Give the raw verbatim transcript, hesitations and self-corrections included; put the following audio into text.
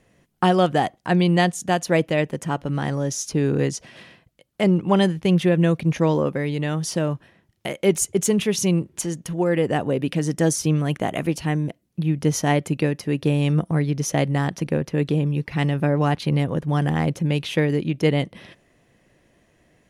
I love that. I mean, that's that's right there at the top of my list too, is, and one of the things you have no control over, you know? So it's it's interesting to, to word it that way, because it does seem like that every time you decide to go to a game or you decide not to go to a game, you kind of are watching it with one eye to make sure that you didn't